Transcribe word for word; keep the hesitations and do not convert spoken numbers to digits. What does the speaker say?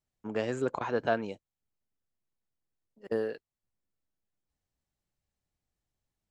مجهز لك واحدة تانية. آه،